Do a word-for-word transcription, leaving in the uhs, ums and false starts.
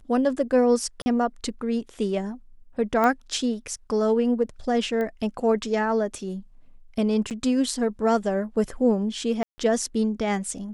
One of the girls came up to greet Thea, her dark cheeks glowing with pleasure and cordiality, and introduced her brother with whom she had just been dancing.